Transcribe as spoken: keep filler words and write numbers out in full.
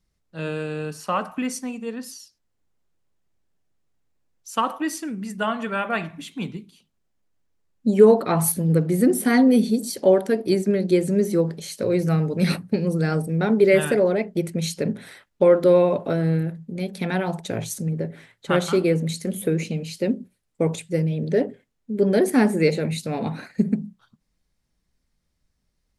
Ee, Saat Kulesi'ne gideriz. Saat Kulesi biz daha önce beraber gitmiş miydik? Yok aslında. Bizim seninle hiç ortak İzmir gezimiz yok işte. O yüzden bunu yapmamız lazım. Ben bireysel Evet. olarak gitmiştim. Orada o, e, ne Kemeraltı Çarşısı mıydı? Çarşıyı Aha. gezmiştim, söğüş yemiştim. Korkunç bir deneyimdi. Bunları sensiz yaşamıştım ama.